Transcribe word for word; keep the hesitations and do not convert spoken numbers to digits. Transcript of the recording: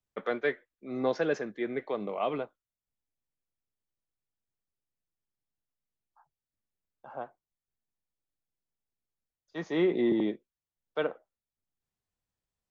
De repente no se les entiende cuando hablan. Ajá. Sí, sí, y, pero